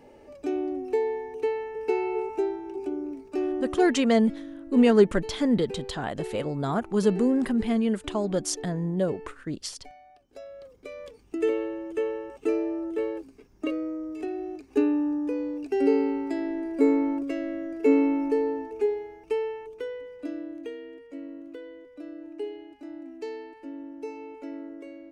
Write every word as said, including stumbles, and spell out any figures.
The clergyman, who merely pretended to tie the fatal knot, was a boon companion of Talbot's and no priest.